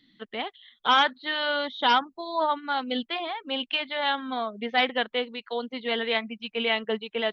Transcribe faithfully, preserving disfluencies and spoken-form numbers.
करते हैं। आज अ, शाम को हम अ, मिलते हैं, मिलके जो है हम डिसाइड करते हैं कि भी कौन सी ज्वेलरी आंटी जी के लिए, अंकल जी के लिए